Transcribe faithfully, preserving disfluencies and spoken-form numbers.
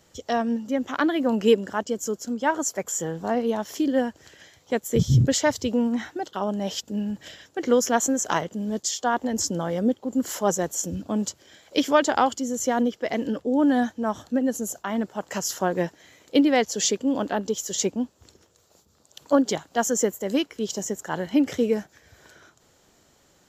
ähm, dir ein paar Anregungen geben, gerade jetzt so zum Jahreswechsel, weil ja viele jetzt sich beschäftigen mit Rauhnächten, mit Loslassen des Alten, mit Starten ins Neue, mit guten Vorsätzen. Und ich wollte auch dieses Jahr nicht beenden, ohne noch mindestens eine Podcast-Folge in die Welt zu schicken und an dich zu schicken. Und ja, das ist jetzt der Weg, wie ich das jetzt gerade hinkriege.